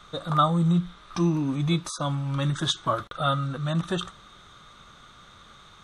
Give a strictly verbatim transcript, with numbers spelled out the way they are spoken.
now we need to edit some manifest part, and manifest